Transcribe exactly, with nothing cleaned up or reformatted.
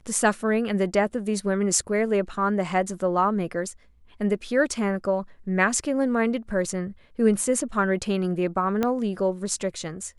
The suffering and the death of these women is squarely upon the heads of the lawmakers and the puritanical, masculine-minded person who insists upon retaining the abominable legal restrictions.